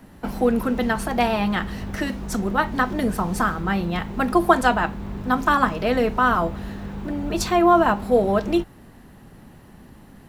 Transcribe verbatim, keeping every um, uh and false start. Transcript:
คุณคุณเป็นนักแสดงอะคือสมมุติว่านับหนึ่ง สอง สามมาอย่างเงี้ยมันก็ควรจะแบบน้ำตาไหลได้เลยเปล่ามันไม่ใช่ว่าแบบโหนี่